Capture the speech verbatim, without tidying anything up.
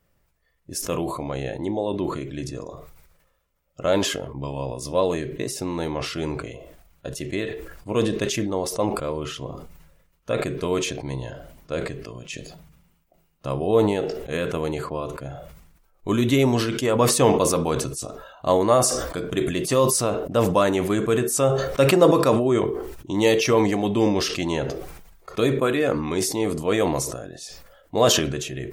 И старуха моя не молодухой глядела. Раньше, бывало, звал ее песенной машинкой, а теперь вроде точильного станка вышла. Так и точит меня, так и точит. Того нет, этого нехватка. У людей мужики обо всем позаботятся, а у нас, как приплетется, да в бане выпарится, так и на боковую, и ни о чем ему думушки нет. К той поре мы с ней вдвоем остались. Младших дочерей